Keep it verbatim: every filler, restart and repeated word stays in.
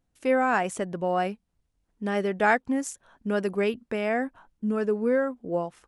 "Fear I," said the boy, "neither darkness, nor the great bear, nor the werewolf,